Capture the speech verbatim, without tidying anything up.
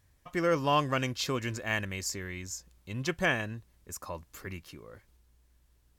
popular long-running children's anime series in Japan is called Pretty Cure.